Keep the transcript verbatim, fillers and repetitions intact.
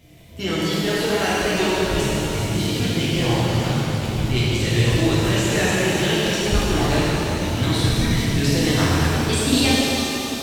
电容机标出来这个必须得要et c'est le robot est resté à la